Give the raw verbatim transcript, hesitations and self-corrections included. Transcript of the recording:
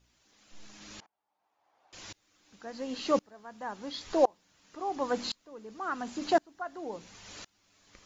Покажи еще провода. Вы что, пробовать что ли? Мама, сейчас упаду.